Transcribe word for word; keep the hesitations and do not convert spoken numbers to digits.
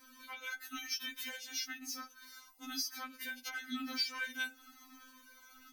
Allerkirche, Kirche, Schwänzer, und es kann kein Teufel unterscheiden.